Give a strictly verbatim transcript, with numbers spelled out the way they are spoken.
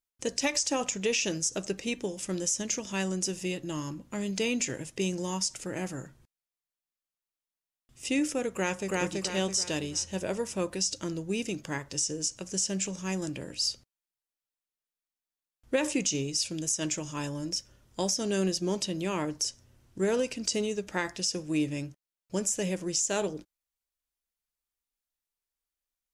The textile traditions of the people from the Central Highlands of Vietnam are in danger of being lost forever. Few photographic or detailed studies have ever focused on the weaving practices of the Central Highlanders. Refugees from the Central Highlands, also known as Montagnards, rarely continue the practice of weaving once they have resettled.